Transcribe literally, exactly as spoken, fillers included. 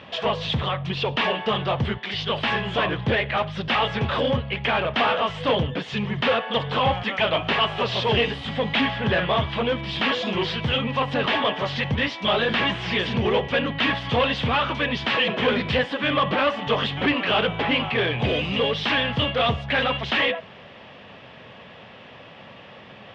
Was, ich frag mich, ob Kontern da wirklich noch Sinn. Seine Backups sind asynchron, egal da war er Stone. Bisschen Reverb noch drauf, Digga, dann passt das schon. Was redest du vom Kiffenlämmer? Vernünftig mischen, nuschelt irgendwas herum, man versteht nicht mal ein bisschen. In Urlaub, wenn du kiffst, toll, ich fahre, wenn ich trinke. Und die Tesse will mal blasen, doch ich bin gerade pinkeln. Rumnuscheln, so dass keiner versteht.